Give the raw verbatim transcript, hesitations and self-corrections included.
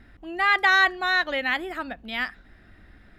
มึงหน้าด้านมากเลยนะที่ทำแบบเนี้ย